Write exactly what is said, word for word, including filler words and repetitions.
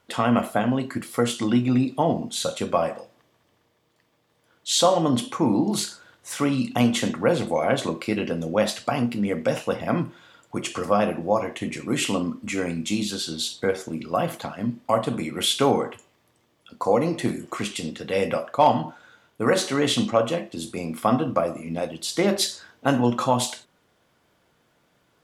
time a family could first legally own such a Bible. Solomon's Pools, three ancient reservoirs located in the West Bank near Bethlehem, which provided water to Jerusalem during Jesus' earthly lifetime, are to be restored. According to Christian Today dot com, the restoration project is being funded by the United States and will cost